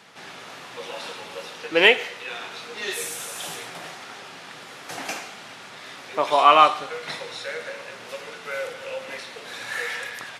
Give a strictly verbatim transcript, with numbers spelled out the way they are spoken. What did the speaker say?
Ben ik? Ja. Yes. Ik ga gewoon aanlaten.